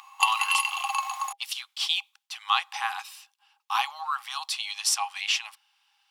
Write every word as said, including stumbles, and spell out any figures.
honors me. If you keep to my path, I will reveal to you the salvation of